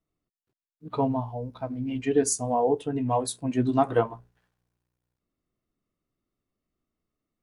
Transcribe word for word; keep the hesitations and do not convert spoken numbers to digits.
Um cão marrom caminha em direção a outro animal escondido na grama.